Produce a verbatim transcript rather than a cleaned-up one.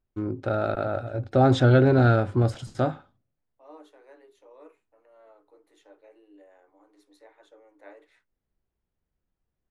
انت انت طبعا شغال هنا في مصر صح؟ اه، شغال اتش ار. انا كنت شغال مهندس مساحة، شبه ما انت عارف.